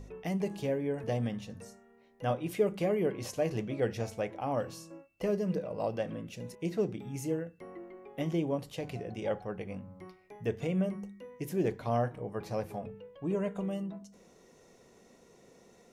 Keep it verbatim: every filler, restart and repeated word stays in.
and the carrier dimensions. Now if your carrier is slightly bigger just like ours, tell them the allowed dimensions, it will be easier and they won't check it at the airport again. The payment is with a card over telephone. We recommend